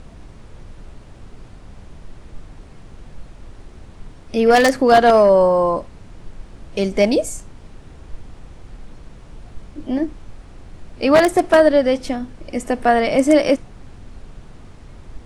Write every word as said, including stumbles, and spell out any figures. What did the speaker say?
Igual has jugado el tenis, ¿no? Igual está padre, de hecho, está padre. Es, el- es